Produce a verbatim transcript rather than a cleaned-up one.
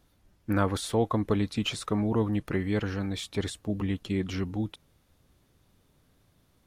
На высоком политическом уровне приверженность Республики Джибути